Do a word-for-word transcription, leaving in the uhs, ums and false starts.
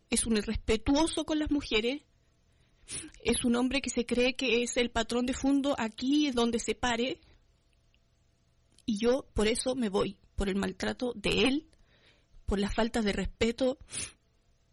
es un irrespetuoso con las mujeres, es un hombre que se cree que es el patrón de fondo aquí donde se pare, y yo por eso me voy, por el maltrato de él, por la falta de respeto